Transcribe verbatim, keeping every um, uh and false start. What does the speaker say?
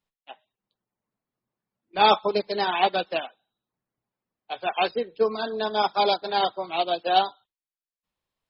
ما خلقنا عبثا أفحسبتم أنما خلقناكم عبثا